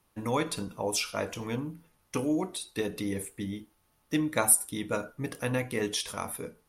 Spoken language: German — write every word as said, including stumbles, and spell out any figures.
erneuten Ausschreitungen droht der DFB dem Gastgeber mit einer Geldstrafe.